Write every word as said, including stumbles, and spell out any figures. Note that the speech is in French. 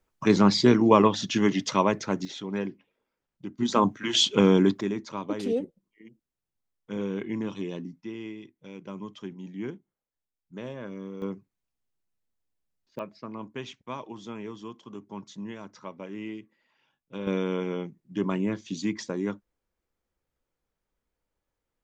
présentiel ou alors si tu veux du travail traditionnel. De plus en plus, euh, le télétravail est OK. devenu euh, une réalité euh, dans notre milieu, mais euh, ça, ça n'empêche pas aux uns et aux autres de continuer à travailler euh, de manière physique, c'est-à-dire